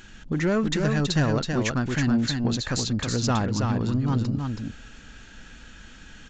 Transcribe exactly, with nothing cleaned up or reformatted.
We drove we to drove the hotel, to the hotel at which my friend, friend was accustomed to reside when he was in London. London.